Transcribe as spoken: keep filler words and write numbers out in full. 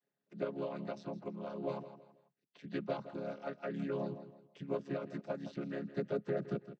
d'avoir un garçon comme Hawa. Tu débarques à, à Lyon, tu vas faire tes traditionnels tête à tête.